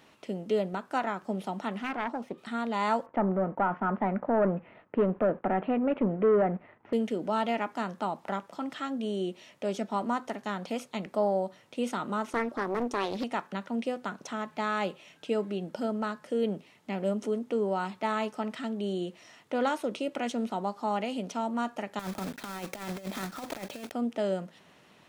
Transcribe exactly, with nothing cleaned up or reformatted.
ถึงเดือนมกราคมสองพันห้าร้อยหกสิบห้าแล้วจำนวนกว่า สามแสน คนเพียงเปิดประเทศไม่ถึงเดือนซึ่งถือว่าได้รับการตอบรับค่อนข้างดีโดยเฉพาะมาตรการ Test and Go ที่สามารถสร้างความมั่นใจให้กับนักท่องเที่ยวต่างชาติได้เที่ยวบินเพิ่มมากขึ้นแนวโน้มฟื้นตัวได้ค่อนข้างดีโดยล่าสุดที่ประชุมสบคได้เห็นชอบมาตรการผ่อนคลายการเดินทางเข้าประเทศเพิ่มเติม